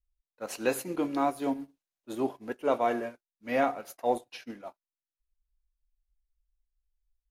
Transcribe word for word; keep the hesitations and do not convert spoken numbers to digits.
Das Lessing-Gymnasium besuchen mittlerweile mehr als tausend Schüler.